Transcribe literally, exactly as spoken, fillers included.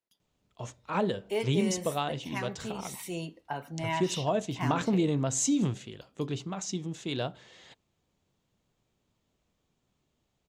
auf alle Lebensbereiche übertragen. Und viel zu häufig machen wir den massiven Fehler, wirklich massiven Fehler,